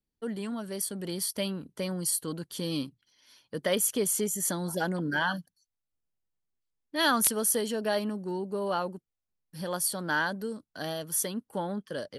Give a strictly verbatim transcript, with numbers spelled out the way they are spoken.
Eu li uma vez sobre isso, tem tem um estudo que eu até esqueci se são os Anunnaki. Não, se você jogar aí no Google algo relacionado, eh, você encontra.